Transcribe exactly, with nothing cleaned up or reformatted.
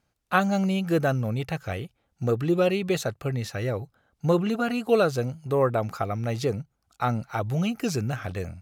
आं आंनि गोदान न'नि थाखाय मोब्लिबारि बेसादफोरनि सायाव मोब्लिबारि गलाजों दर-दाम खालामनायजों आं आबुङै गोजोननो हादों।